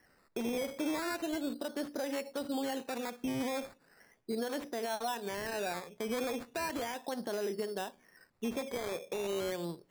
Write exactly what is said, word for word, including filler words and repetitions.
y estudiaban haciendo sus propios proyectos muy alternativos y no les pegaba nada. Entonces la historia, cuenta la leyenda, dice que eh,